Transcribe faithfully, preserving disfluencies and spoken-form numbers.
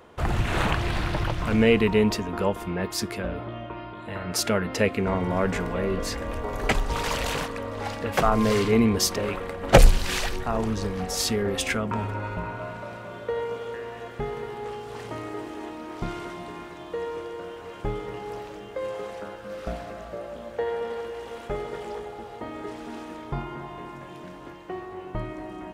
I made it into the Gulf of Mexico and started taking on larger waves. If I made any mistake, I was in serious trouble.